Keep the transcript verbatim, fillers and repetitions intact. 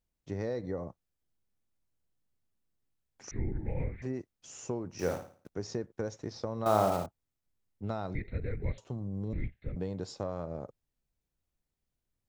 De reggae, ó. True Soldier. Depois você presta atenção na, na letra dela. Eu gosto muito também dessa,